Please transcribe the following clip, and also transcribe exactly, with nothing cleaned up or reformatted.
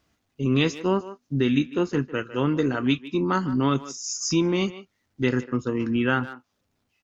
En estos delitos el perdón de la víctima no exime de responsabilidad.